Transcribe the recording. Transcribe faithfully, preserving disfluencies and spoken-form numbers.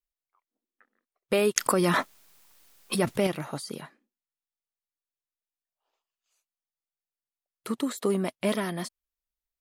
Peikkoja ja perhosia. Tutustuimme eräänä